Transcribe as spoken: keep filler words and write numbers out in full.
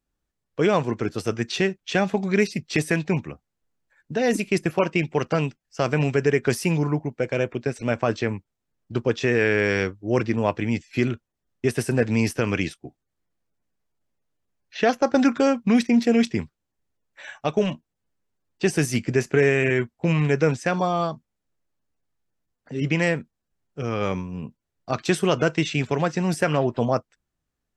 Păi eu am vrut prețul ăsta, de ce? Ce am făcut greșit? Ce se întâmplă? De-aia zic că este foarte important să avem în vedere că singurul lucru pe care putem să mai facem după ce ordinul a primit fil este să ne administrăm riscul. Și asta pentru că nu știm ce nu știm. Acum, ce să zic despre cum ne dăm seama? Ei bine, accesul la date și informații nu înseamnă automat